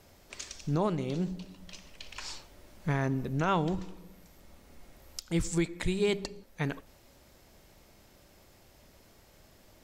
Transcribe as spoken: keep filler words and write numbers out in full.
no name. And now if we create an